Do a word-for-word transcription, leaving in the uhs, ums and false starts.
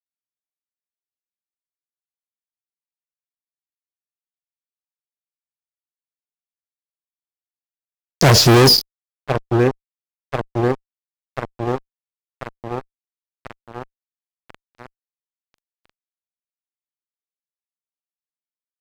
Así es. Así es. Así es. Así es.